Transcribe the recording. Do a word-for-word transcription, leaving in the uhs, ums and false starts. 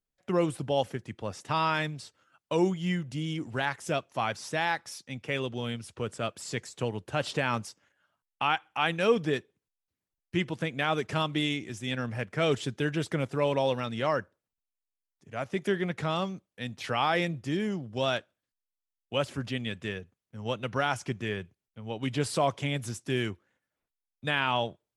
throws the ball fifty plus times. O U D racks up five sacks, and Caleb Williams puts up six total touchdowns. I, I know that people think now that Comby is the interim head coach that they're just going to throw it all around the yard. Dude, I think they're going to come and try and do what West Virginia did and what Nebraska did and what we just saw Kansas do. Now,